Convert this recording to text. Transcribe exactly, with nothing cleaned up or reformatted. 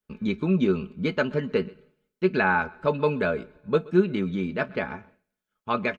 việc cúng dường với tâm thanh tịnh, tức là không mong đợi bất cứ điều gì đáp trả. Họ gặt